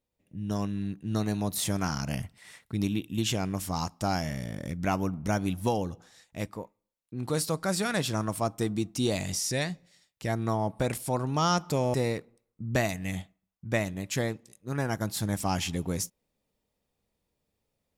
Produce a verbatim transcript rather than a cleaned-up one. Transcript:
non, non emozionare, quindi lì, lì ce l'hanno fatta e, e bravo, bravi il volo. Ecco, in questa occasione ce l'hanno fatta i B T S, che hanno performato bene, bene, cioè non è una canzone facile questa.